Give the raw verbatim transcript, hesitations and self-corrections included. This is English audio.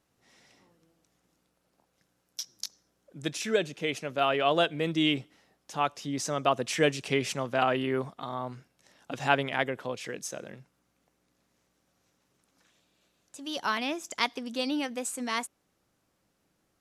The true educational value, I'll let Mindy talk to you some about the true educational value um, of having agriculture at Southern. To be honest, at the beginning of this semester,